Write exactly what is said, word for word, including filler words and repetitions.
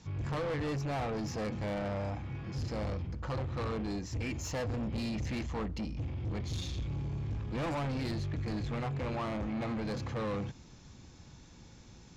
The color it is now is like uh, it's, uh, the color code is eight seven B three four D, which we don't want to use because we're not going to want to remember this code